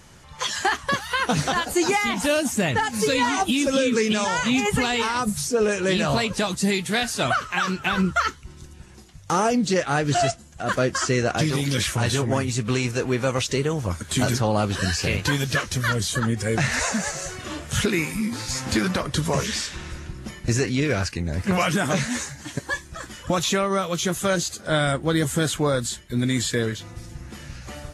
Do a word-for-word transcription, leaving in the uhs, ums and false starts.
That's a yes. She does then. That's so a yes. You, you, absolutely you, not. You, you play absolutely you not. You play Doctor Who dress up, and and I'm. J I was just about to say that do I don't. English I don't want me. you to believe that we've ever stayed over. Do That's the, all I was going to say. Do the Doctor voice for me, David. Please do the Doctor voice. Is it you asking now? Well, no. What's your uh, What's your first? Uh, what are your first words in the new series?